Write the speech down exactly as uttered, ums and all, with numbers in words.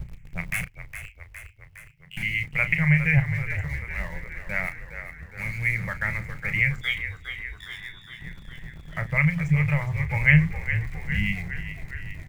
Y prácticamente déjame o sea, muy muy bacana su experiencia. Actualmente sigo trabajando con él y